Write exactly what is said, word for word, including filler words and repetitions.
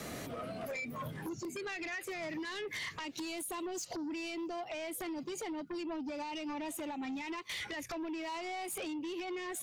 Muchísimas gracias, Hernán. Aquí estamos cubriendo esa noticia. No pudimos llegar en horas de la mañana. Las comunidades indígenas